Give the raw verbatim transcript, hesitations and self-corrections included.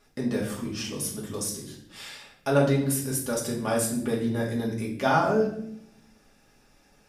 in der Früh Schluss mit lustig. Allerdings ist das den meisten BerlinerInnen egal.